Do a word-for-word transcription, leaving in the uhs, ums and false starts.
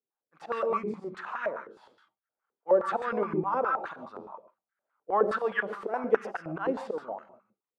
until it needs new tires, or until a new model comes out, or until your friend gets a nicer one,